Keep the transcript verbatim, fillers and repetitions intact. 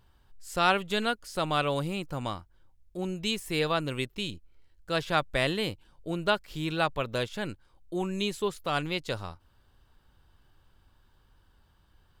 सार्वजनक समारोहें थमां उं'दी सेवानिवृत्ति कशा पैह्‌लें उं'दा खीरला प्रदर्शन उन्नी सौ सतानुएं च हा।